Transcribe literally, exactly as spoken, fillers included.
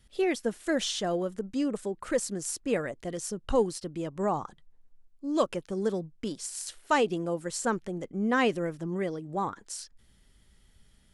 Here's the first show of the beautiful Christmas spirit that is supposed to be abroad. Look at the little beasts fighting over something that neither of them really wants.